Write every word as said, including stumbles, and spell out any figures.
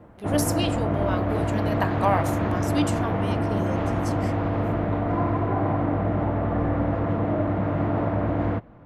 比如说 Switch 我们玩过，就是那个打高尔夫嘛 ，Switch 上我们也可以联机，其实。